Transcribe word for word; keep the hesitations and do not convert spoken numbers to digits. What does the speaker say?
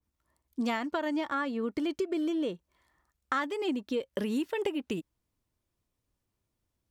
ഞാൻ പറഞ്ഞ ആ യൂട്ടിലിറ്റി ബില്ലില്ലേ, അതിനെനിക്ക് റീഫണ്ട് കിട്ടി.